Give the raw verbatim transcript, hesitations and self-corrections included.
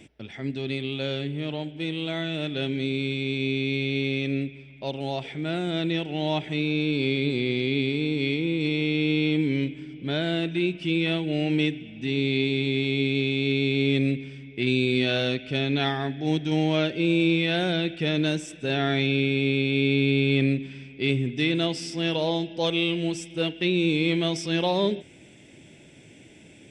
الحمد لله رب العالمين الرحمن الرحيم مالك يوم الدين إياك نعبد وإياك نستعين اهدنا الصراط المستقيم صراط